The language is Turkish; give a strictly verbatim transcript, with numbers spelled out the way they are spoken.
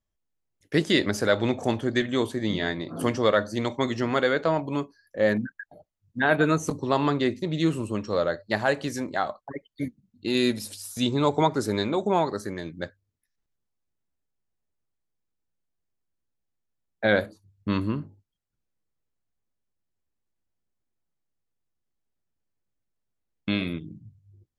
Peki mesela bunu kontrol edebiliyor olsaydın yani sonuç olarak zihin okuma gücün var evet ama bunu e, nerede nasıl kullanman gerektiğini biliyorsun sonuç olarak. Ya herkesin ya herkesin, e, zihnini okumak da senin elinde, okumamak da senin elinde. Evet. Hı hı. Hmm.